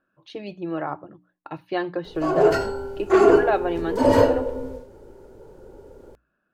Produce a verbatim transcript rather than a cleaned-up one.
cevi dimoravano, a fianco ai soldati che controllavano e mantenevano